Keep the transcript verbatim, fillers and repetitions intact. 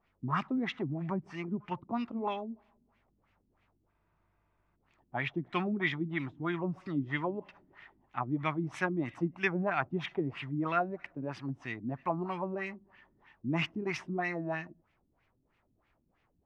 Má to ještě vůbec někdo pod kontrolou? A ještě k tomu, když vidím svůj vlastní život a vybaví se mi citlivé a těžké chvíle, které jsme si neplánovali, nechtěli jsme je,